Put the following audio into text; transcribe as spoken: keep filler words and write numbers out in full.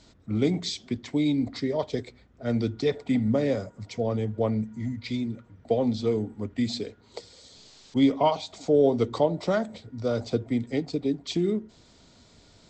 links between Triotic and the deputy mayor of Tshwane, one Eugene Bonzo Modise. We asked for the contract that had been entered into